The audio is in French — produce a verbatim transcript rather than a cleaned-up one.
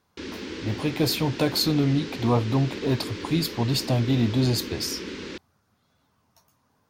Des précautions taxonomiques doivent donc être prises pour distinguer les deux espèces.